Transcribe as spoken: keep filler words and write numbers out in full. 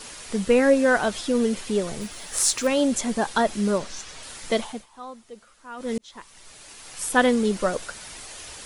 the barrier of human feeling, strained to the utmost, that had held the crowd in check, suddenly broke.